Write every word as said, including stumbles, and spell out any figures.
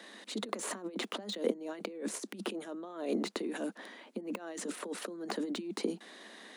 She took a savage pleasure in the idea of speaking her mind to her in the guise of fulfillment of a duty.